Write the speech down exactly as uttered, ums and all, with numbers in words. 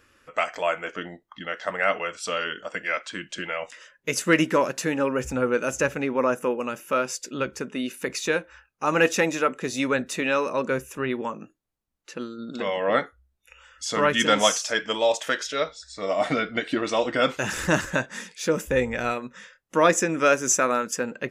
back line they've been, you know, coming out with. So I think, yeah, two two nil. It's really got a two nil written over it. That's definitely what I thought when I first looked at the fixture. I'm going to change it up because you went two nil. I'll go three one to Liverpool. All right. So Brighton's... would you then like to take the last fixture so that I don't nick your result again? Sure thing. Um, Brighton versus Southampton.